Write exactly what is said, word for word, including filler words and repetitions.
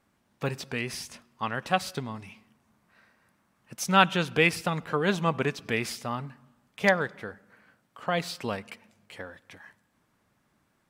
but it's based on our testimony. It's not just based on charisma, but it's based on character, Christ-like character.